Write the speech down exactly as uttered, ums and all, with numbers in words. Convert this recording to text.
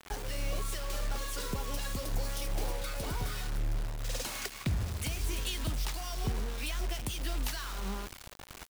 Дети идут в школу, пьянка идет в зал.